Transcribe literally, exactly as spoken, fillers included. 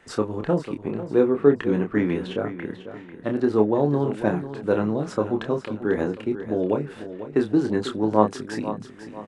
of hotel keeping we have referred to in a previous chapter, and it is a well-known fact that unless a hotel keeper has a capable wife, his business will not succeed.